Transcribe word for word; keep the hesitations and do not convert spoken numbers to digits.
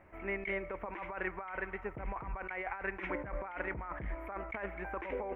Ninto fama vari vari ndichizamo amba naye ari ndimwe chabharima. Sometimes ndisoko for